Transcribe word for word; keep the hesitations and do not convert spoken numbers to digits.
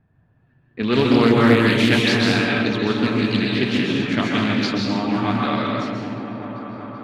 A little boy wearing a chef's hat is working in a kitchen chopping up some long hot dogs.